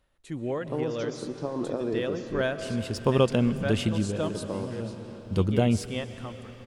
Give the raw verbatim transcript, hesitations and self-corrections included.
Przyjmijcie z powrotem do siedziby, do Gdańska.